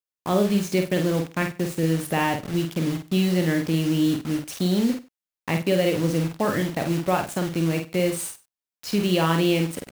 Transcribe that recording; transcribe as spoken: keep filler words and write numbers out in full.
all of these different little practices that we can infuse in our daily routine. I feel that it was important that we brought something like this to the audience